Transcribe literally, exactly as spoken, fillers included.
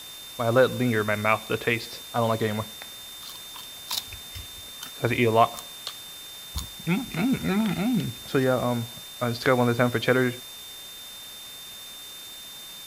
When I let it linger in my mouth, the taste, I don't like it anymore. I have to eat a lot. Mm, mm, mm, mm. So yeah, um, I just got one this time for cheddar.